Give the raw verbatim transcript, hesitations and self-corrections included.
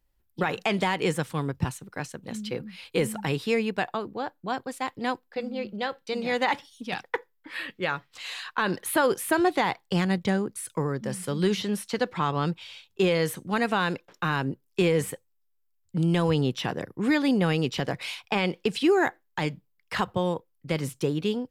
Right. And that is a form of passive aggressiveness mm-hmm. too, is mm-hmm. I hear you, but oh, what, what was that? Nope. Couldn't hear you. Nope. Didn't yeah. hear that. Yeah. yeah. Um, so some of the antidotes or the mm-hmm. solutions to the problem is one of them um, is knowing each other, really knowing each other. And if you are a couple that is dating,